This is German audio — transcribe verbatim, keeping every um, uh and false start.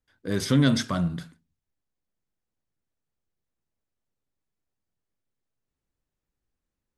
Äh, Ist schon ganz spannend.